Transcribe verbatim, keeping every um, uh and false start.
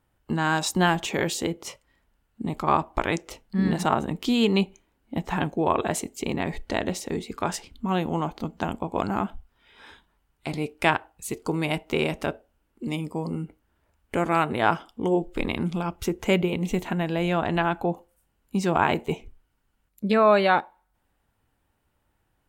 nämä snatchersit, ne kaapparit, mm. ne saa sen kiinni, että hän kuolee sitten siinä yhteydessä yhdeksänkymmentäkahdeksan. Mä olin unohtunut tämän kokonaan. Elikkä sitten kun miettii, että niin kun Doran ja Lupinin lapsi Teddy, niin sitten hänelle ei ole enää kuin iso äiti. Joo, ja